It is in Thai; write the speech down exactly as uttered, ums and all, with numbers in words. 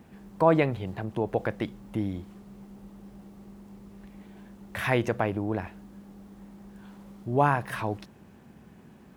ก็ยังเห็นทำตัวปกติดีใครจะไปรู้ล่ะว่าเขา